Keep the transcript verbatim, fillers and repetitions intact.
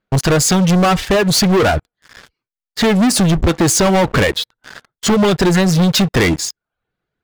Demonstração de má-fé do segurado. Serviço de proteção ao crédito. Súmula trezentos e vinte e três.